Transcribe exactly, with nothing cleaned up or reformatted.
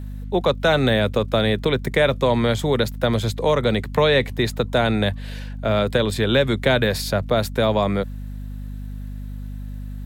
ukot tänne ja tota, niin, tulitte kertoa myös uudesta tämmöisestä Organic-projektista tänne. Teillä on siellä levy kädessä, pääsitte avaamaan